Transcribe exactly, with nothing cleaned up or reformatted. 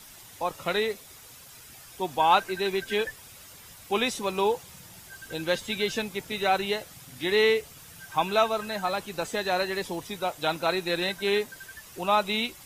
और खड़े तो बाद इहदे विच पुलिस वल्लों इन्वेस्टिगेशन की जा रही है। जिहड़े हमलावर ने हालांकि दस्सिया जा रहा है, जिहड़े सोर्सिस जानकारी दे रहे हैं कि उन्हां दी